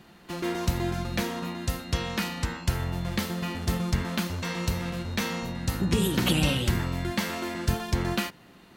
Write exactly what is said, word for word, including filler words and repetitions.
Big game.